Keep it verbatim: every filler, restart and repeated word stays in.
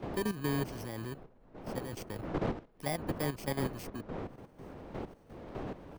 Please do, Missus Andy, said Esther, glad the fence had her to speak.